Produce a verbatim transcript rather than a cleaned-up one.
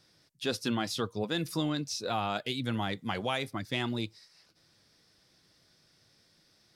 just in my circle of influence, uh, even my my wife, my family.